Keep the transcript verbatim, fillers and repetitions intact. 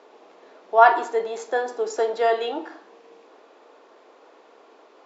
What is the distance to Senja Link?